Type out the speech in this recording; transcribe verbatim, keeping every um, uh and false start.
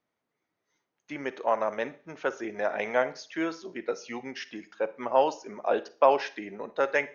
Die mit Ornamenten versehene Eingangstür sowie das Jugendstil-Treppenhaus im Altbau stehen unter Denkmalschutz.